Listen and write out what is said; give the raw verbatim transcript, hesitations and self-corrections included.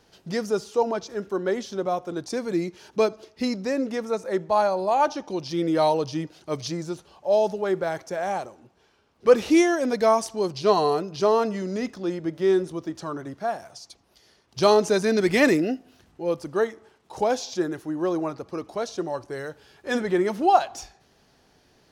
gives us so much information about the nativity, but he then gives us a biological genealogy of Jesus all the way back to Adam. But here in the Gospel of John, John uniquely begins with eternity past. John says, in the beginning, well, it's a great question if we really wanted to put a question mark there. In the beginning of what?